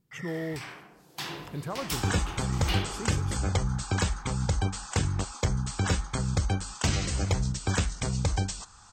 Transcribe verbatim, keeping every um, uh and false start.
National intelligence.